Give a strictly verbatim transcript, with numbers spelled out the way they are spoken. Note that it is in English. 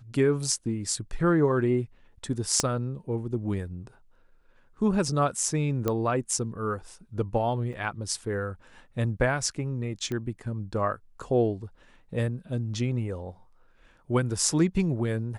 gives the superiority to the sun over the wind. Who has not seen the lightsome earth, the balmy atmosphere, and basking nature become dark, cold, and ungenial, when the sleeping wind